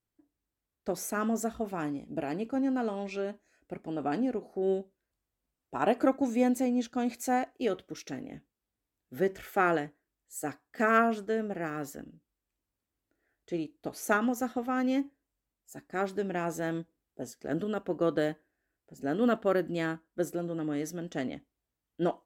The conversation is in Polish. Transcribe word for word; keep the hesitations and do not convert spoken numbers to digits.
to samo zachowanie, branie konia na ląży, proponowanie ruchu, parę kroków więcej niż koń chce i odpuszczenie. Wytrwale, za każdym razem. Czyli to samo zachowanie, za każdym razem, bez względu na pogodę, bez względu na porę dnia, bez względu na moje zmęczenie. No,